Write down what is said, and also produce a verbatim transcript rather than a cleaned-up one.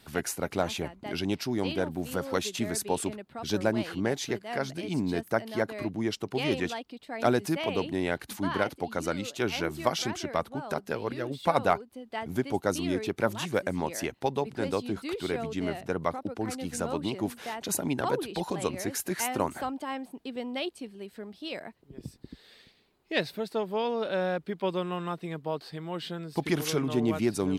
w Ekstraklasie, że nie czują derbów we właściwy sposób, że dla nich mecz jak każdy inny, tak jak próbujesz to powiedzieć. Ale ty, podobnie jak twój brat, pokazaliście, że w waszym przypadku ta teoria upada. Wy pokazujecie prawdziwe emocje, podobne do tych, które widzimy w derbach u polskich zawodników, czasami nawet pochodzących z tych stron. Po pierwsze, ludzie nie wiedzą